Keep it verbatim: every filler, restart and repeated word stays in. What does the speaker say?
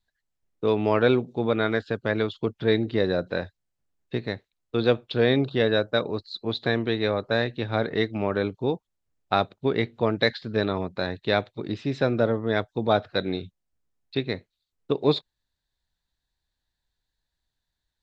तो मॉडल को बनाने से पहले उसको ट्रेन किया जाता है। ठीक है। तो जब ट्रेन किया जाता है उस उस टाइम पे क्या होता है कि हर एक मॉडल को आपको एक कॉन्टेक्स्ट देना होता है कि आपको इसी संदर्भ में आपको बात करनी है। ठीक है। तो उस